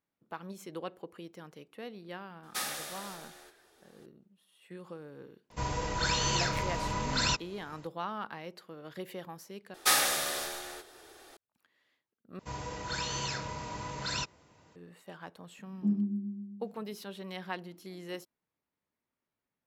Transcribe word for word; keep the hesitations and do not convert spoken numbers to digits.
parmi ces droits de propriété intellectuelle, il y a un droit euh, sur euh, la création et un droit à être référencé comme... Faire attention aux conditions générales d'utilisation